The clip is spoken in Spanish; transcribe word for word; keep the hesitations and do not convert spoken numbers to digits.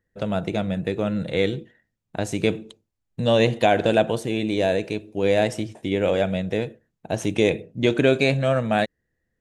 automáticamente con él, así que no descarto la posibilidad de que pueda existir, obviamente. Así que yo creo que es normal